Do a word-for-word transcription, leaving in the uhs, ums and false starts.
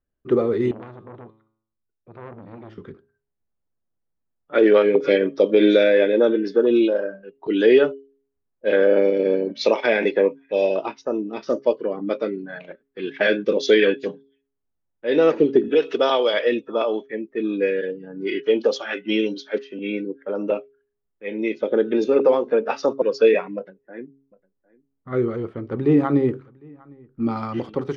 كنت بقى ايه بنزل برضه بدور من انجلش وكده. ايوه ايوه فاهم. طب ال- يعني انا بالنسبه لي ال- الكليه آه، بصراحه يعني كانت آه، احسن احسن فتره عامه آه، في الحياه الدراسيه وكده. لان انا كنت كبرت بقى وعقلت بقى وفهمت ال- يعني فهمت اصاحب مين وما اصاحبش مين والكلام ده. فاهمني؟ فكانت بالنسبه لي طبعا كانت احسن دراسيه عامه. فاهم؟ ايوه ايوه فهمت. طب ليه يعني ما ما اخترتش